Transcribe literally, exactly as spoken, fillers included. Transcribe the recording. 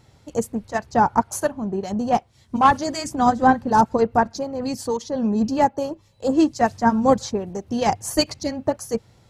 इस दी चर्चा अक्सर होंदी रहंदी है। माजे दे इस नौजवान खिलाफ होए परचे ने भी सोशल मीडिया ते यही चर्चा मुड़ छेड़ दिती है। सिख चिंतक सिख